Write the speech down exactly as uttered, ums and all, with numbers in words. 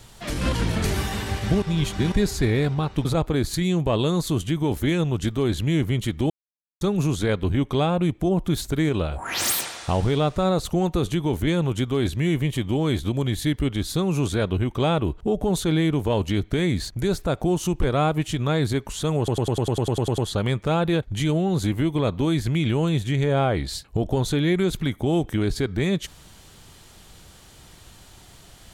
Bonistas T C E Matos apreciam balanços de governo de dois mil e vinte e dois em São José do Rio Claro e Porto Estrela. Ao relatar as contas de governo de dois mil e vinte e dois do município de São José do Rio Claro, o conselheiro Valdir Teis destacou superávit na execução orçamentária de onze vírgula dois milhões de reais. O conselheiro explicou que o excedente